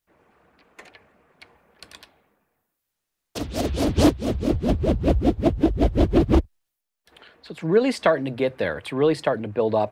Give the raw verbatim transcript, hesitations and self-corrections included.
So it's really starting to get there. It's really starting to build up.